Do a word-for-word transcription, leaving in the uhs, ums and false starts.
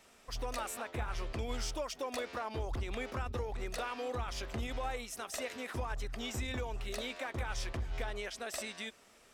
Что нас накажут, ну и что, что мы промокнем, мы продрогнем до мурашек. Не боись, на всех не хватит ни зеленки, ни какашек. Конечно, сидит